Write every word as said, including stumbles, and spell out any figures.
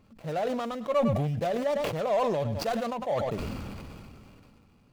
ଖେଳାଳିମାନଙ୍କର ଗୁଣ୍ଡାଳିଆ ଖେଳ ଲଜ୍ଜାଜନକ ଅଟେ।